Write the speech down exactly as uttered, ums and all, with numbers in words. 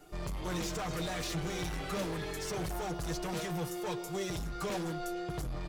When it's stop, relax, where you going? So focused, don't give a fuck where you going.